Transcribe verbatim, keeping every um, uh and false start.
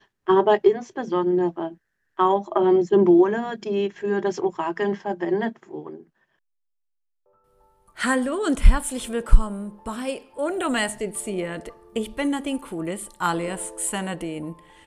aber insbesondere auch ähm, Symbole, die für das Orakeln verwendet wurden. Hallo und herzlich willkommen bei Undomestiziert. Ich bin Nadine Kulis alias Xanadine.